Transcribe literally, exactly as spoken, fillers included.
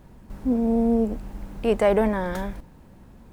อืมดีใจด้วยนะ